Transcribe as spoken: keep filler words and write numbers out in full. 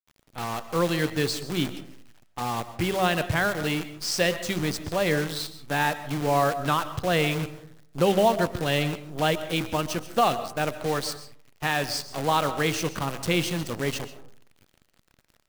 uh, earlier this week. Uh, Beilein apparently said to his players that you are not playing, no longer playing like a bunch of thugs. That, of course, has a lot of racial connotations, a racial